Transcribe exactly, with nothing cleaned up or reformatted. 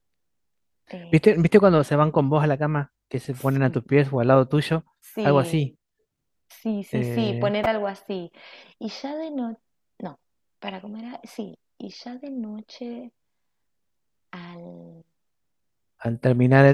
Eh, ¿Viste, viste cuando se van con vos a la cama, que se ponen a tus sí, pies o al lado tuyo? Algo sí, así. sí, sí, sí, Eh, poner algo así. Y ya de noche, no, para comer, a- sí, y ya de noche al, Al terminar